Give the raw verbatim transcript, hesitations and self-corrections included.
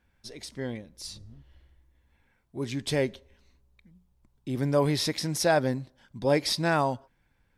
experience. Mm-hmm. Would you take, even though he's six and seven, Blake Snell,